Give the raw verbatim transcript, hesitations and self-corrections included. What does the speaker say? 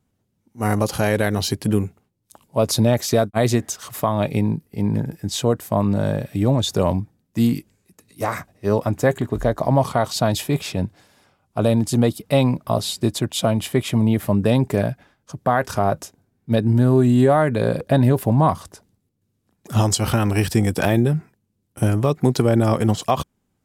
Maar wat ga je daar dan zitten doen? What's next? Ja, hij zit gevangen in, in een soort van uh, jongensdroom. Die, ja, heel aantrekkelijk. We kijken allemaal graag science fiction. Alleen het is een beetje eng als dit soort science fiction manier van denken gepaard gaat met miljarden en heel veel macht. Hans, we gaan richting het einde. Uh, wat moeten wij nou in ons acht